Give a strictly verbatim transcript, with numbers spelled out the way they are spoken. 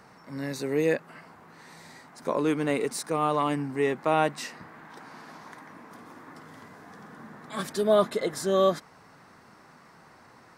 And there's the rear. It's got illuminated skyline rear badge. Aftermarket exhaust.